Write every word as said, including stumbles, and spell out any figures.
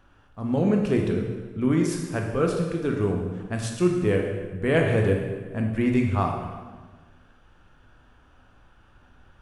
A moment later, Louise had burst into the room and stood there, bareheaded and breathing hard.